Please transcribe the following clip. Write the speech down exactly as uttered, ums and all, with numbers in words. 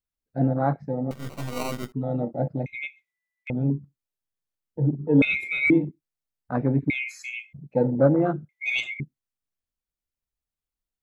انا العكس يا مثلا صاحبي قعد يقنعنا باكله كمان. اللي عجبتني كانت باميه